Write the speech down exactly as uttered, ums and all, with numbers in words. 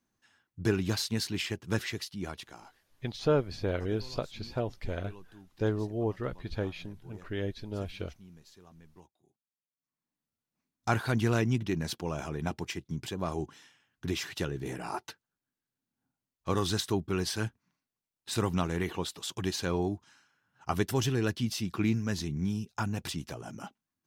Byl jasně slyšet ve všech stíhačkách. In service areas such as healthcare, they reward reputation and create inertia. Archandělé nikdy nespoléhali na početní převahu, když chtěli vyhrát. Rozestoupili se, srovnali rychlost s Odiseou a vytvořili letící klín mezi ní a nepřítelem.